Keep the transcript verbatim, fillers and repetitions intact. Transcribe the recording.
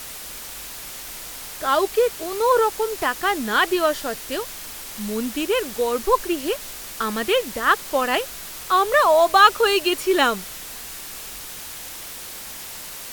কাউকে কোনও রকম টাকা না দেওয়া সত্ত্বেও মন্দিরের গর্ভগৃহে আমাদের ডাক পড়ায় আমরা অবাক হয়ে গেছিলাম!